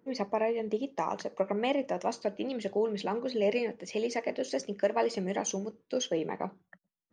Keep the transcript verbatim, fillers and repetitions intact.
kuulmisaparaadid on digitaalsed, programmeeritavad vastavalt inimese kuulmislangusele erinevates helisagedustes ning kõrvalise müra summutusvõimega.